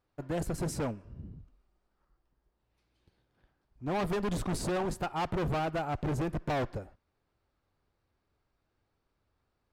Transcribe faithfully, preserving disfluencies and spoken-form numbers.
desta sessão. Não havendo discussão, está aprovada a presente pauta.